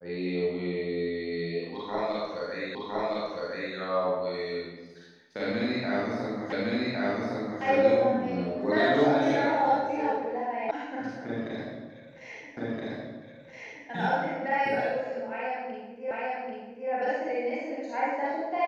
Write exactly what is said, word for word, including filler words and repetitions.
آآ و وتتعمق واقعية و فاهماني؟ على أساس إن فاهماني؟ على أساس إن أيوه أخلّيهم فاهماك، وأجيب لأ إن لهم شاء الله الشقة هاغطّيها بتاعتهم. كلّها يعني. أنا قصدي إن ده هيبقى لأ. جزء معيّن من الجزيرة معيّن من الجزيرة بس للناس اللي مش عايزة تاخد